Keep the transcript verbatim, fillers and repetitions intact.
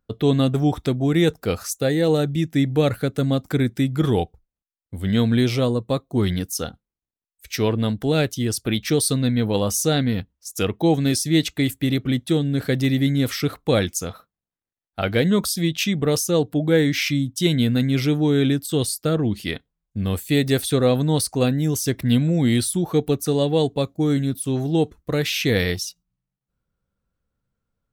то на двух табуретках стоял обитый бархатом открытый гроб. В нем лежала покойница. В черном платье с причесанными волосами, с церковной свечкой в переплетенных одеревеневших пальцах. Огонек свечи бросал пугающие тени на неживое лицо старухи, но Федя все равно склонился к нему и сухо поцеловал покойницу в лоб, прощаясь.